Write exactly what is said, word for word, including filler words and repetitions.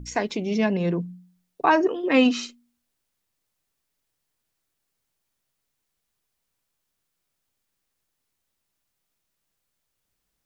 sete de janeiro. Quase um mês.